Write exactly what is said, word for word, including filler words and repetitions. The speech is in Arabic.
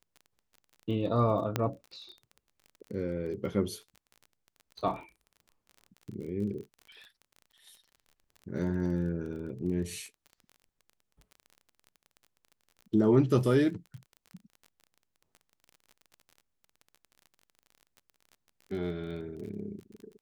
إيه، اه قربت. آه يبقى خمسة. صح. آه ماشي. لو انت طيب، آه